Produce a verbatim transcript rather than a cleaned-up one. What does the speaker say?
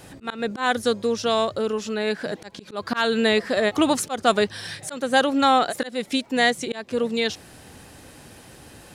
Mamy bardzo dużo różnych takich lokalnych klubów sportowych. Są to zarówno strefy fitness, jak i również